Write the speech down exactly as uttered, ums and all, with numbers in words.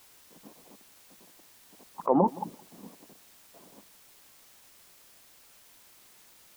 ¿Cómo?